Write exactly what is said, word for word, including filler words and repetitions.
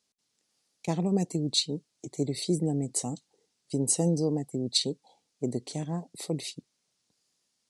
Carlo Matteucci était le fils d'un médecin, Vincenzo Matteucci, et de Chiara Folfi.